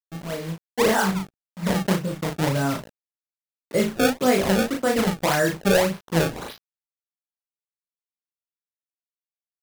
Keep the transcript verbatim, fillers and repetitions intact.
Yeah. That's what it's about. It's just like, I think it's like an acquired taste.